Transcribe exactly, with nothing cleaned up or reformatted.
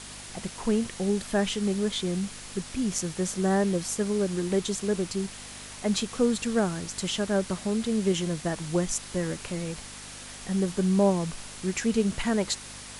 At the quaint, old-fashioned English inn, the peace of this land of civil and religious liberty, and she closed her eyes to shut out the haunting vision of that west barricade, and of the mob retreating panic